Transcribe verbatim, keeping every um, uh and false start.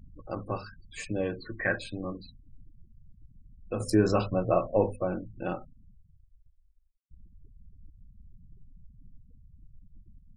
einfach schnell zu catchen und dass diese Sachen halt auffallen, ja.